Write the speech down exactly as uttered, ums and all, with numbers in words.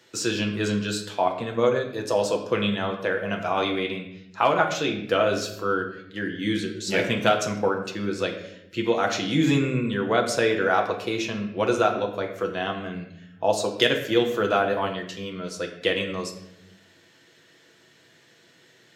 decision isn't just talking about it, it's also putting it out there and evaluating how it actually does for your users. Yeah. I think that's important too, is like people actually using your website or application, what does that look like for them? And also get a feel for that on your team as like getting those